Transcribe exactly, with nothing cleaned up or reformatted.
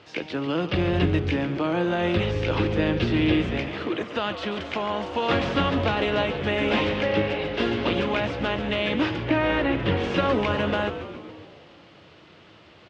Such a look good in the dim bar light, so damn cheesy. Who'd have thought you'd fall for somebody like me? When you ask my name, I panic, so out of my